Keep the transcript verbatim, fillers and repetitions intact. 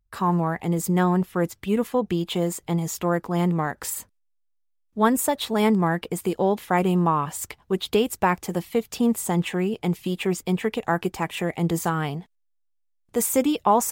Comore and is known for its beautiful beaches and historic landmarks. One such landmark is the Old Friday Mosque, which dates back to the fifteenth century and features intricate architecture and design. The city also